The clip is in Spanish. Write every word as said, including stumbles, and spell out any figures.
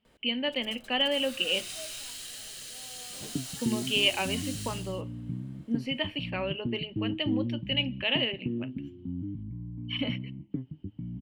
tiende a tener cara de lo que es. Como que a veces cuando... No sé si te has fijado, los delincuentes muchos tienen cara de delincuentes.